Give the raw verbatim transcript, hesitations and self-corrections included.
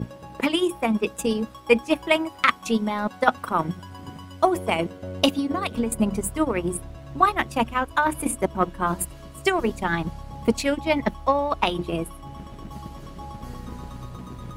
please send it to the jifflings at gmail dot com. Also, if you like listening to stories, why not check out our sister podcast, Storytime, for children of all ages.